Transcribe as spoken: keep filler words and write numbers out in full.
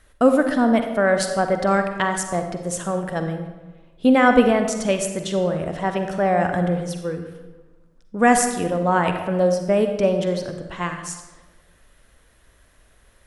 Overcome at first by the dark aspect of this homecoming, he now began to taste the joy of having Clara under his roof, rescued alike from those vague dangers of the past